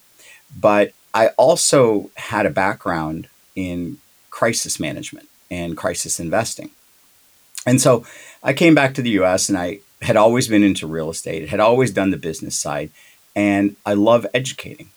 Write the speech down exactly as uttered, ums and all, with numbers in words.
But I also had a background in crisis management and crisis investing. And so I came back to the U S and I had always been into real estate, had always done the business side, and I love educating.